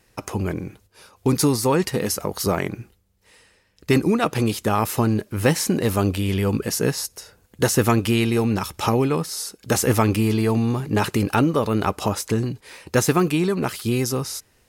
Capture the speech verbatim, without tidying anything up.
Und so sollte es auch sein. Denn unabhängig davon, wessen Evangelium es ist, das Evangelium nach Paulus, das Evangelium nach den anderen Aposteln, das Evangelium nach Jesus,